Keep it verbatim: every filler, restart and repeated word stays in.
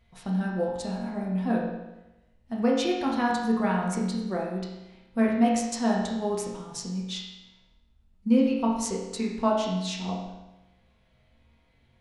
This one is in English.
off on her walk to her own home, and when she had got out of the grounds into the road, where it makes a turn towards the parsonage, nearly opposite to Podgens' shop,